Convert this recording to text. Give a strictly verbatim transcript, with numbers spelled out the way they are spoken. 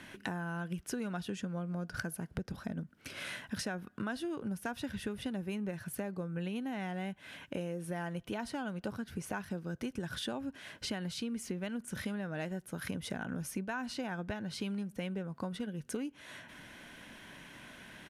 הריצוי הוא משהו שהוא מאוד מאוד חזק בתוכנו. עכשיו, משהו נוסף שחשוב שנבין ביחסי הגומלין האלה, זה הנטייה שלנו מתוך התפיסה החברתית לחשוב שאנשים מסביבנו צריכים למלא את הצרכים שלנו. הסיבה שהרבה אנשים נמצאים במקום של ריצוי,